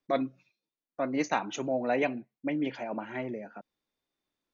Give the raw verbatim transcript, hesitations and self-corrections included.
ตอน ตอนนี้ สาม ชั่วโมงแล้วยังไม่มีใครเอามาให้เลยอะครับ